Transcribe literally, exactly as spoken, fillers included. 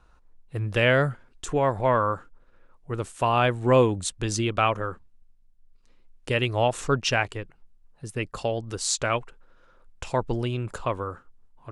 And there, to our horror, were the five rogues busy about her, getting off her jacket, as they called the stout tarpaulin cover